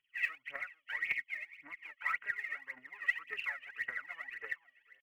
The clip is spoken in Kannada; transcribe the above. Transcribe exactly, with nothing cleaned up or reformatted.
ಶುದ್ಧ, ಪೌಷ್ಟಿಕ ಮತ್ತು ಪಾಕಲು ಎಂಬ ಮೂರು ಕೃಷಿ ಸಾಧ್ಯತೆಗಳನ್ನು ಹೊಂದಿದೆ.